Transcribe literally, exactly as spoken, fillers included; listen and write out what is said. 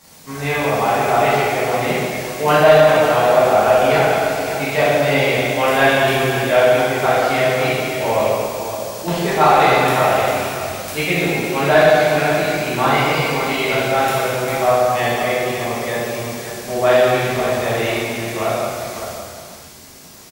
हमने हमारे सारे शिक्षकों ने ऑनलाइन कक्षाओं का सहारा लिया। टीचर ने ऑनलाइन विद्यार्थियों के साथ शेयर की और उसके साथ रहने वाले हैं। लेकिन ऑनलाइन शिक्षण की सीमाएँ हैं। मुझे ये लगता है बच्चों के पास पैड की समस्या थी, मोबाइल की समस्या रही।